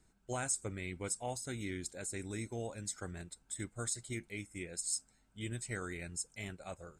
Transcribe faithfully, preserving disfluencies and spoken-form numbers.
Blasphemy was also used as a legal instrument to persecute atheists, Unitarians, and others.